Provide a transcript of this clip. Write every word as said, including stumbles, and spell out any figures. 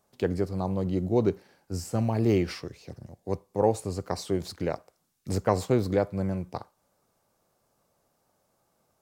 где-то на многие годы за малейшую херню. Вот просто за косой взгляд. За косой взгляд на мента.